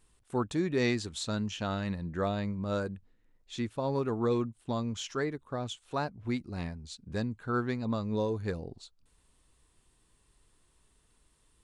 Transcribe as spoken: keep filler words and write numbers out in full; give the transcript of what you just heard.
For two days of sunshine and drying mud, she followed a road flung straight across flat wheatlands, then curving among low hills.